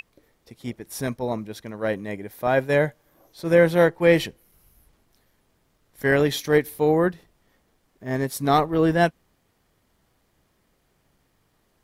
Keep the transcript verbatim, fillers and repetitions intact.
To keep it simple, I'm just going to write negative five there. So there's our equation. Fairly straightforward, and it's not really that